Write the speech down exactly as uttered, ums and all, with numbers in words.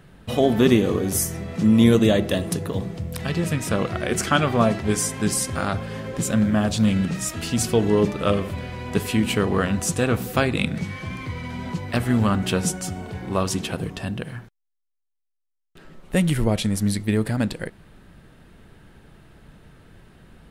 The whole video is nearly identical. I do think so. It's kind of like this this uh, this imagining this peaceful world of the future where instead of fighting, everyone just loves each other tender. Thank you for watching this music video commentary.